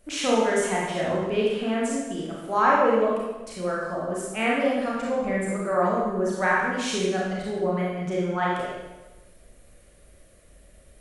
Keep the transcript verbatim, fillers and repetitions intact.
shoulders head Joe, big hands and feet, a flyaway look to her clothes, and the uncomfortable appearance of a girl who was rapidly shooting up into a woman and didn't like it.